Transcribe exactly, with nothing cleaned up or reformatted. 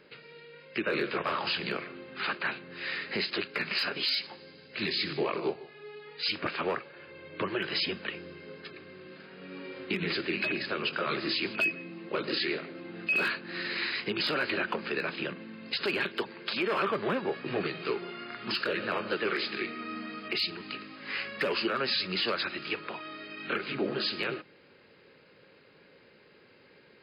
¿Qué tal el trabajo, señor? Fatal. Estoy cansadísimo. ¿Le sirvo algo? Sí, por favor. Ponme lo de siempre. Y en el satelital están los canales de siempre. ¿Cuál desea? Ah, emisoras de la Confederación. Estoy harto. Quiero algo nuevo. Un momento. Buscaré en la banda terrestre. Es inútil. Clausuraron esas emisoras hace tiempo. Recibo una señal